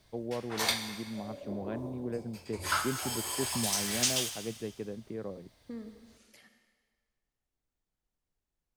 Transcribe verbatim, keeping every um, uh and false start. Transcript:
يتصور ولازم نجيب ما اعرفش مغني ولازم ت... يمشي بطقوس معينة وحاجات زي كده، انت ايه رأيك؟ مم.